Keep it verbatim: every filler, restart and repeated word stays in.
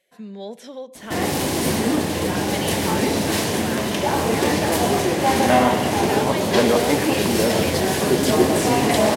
multiple times. Wenn du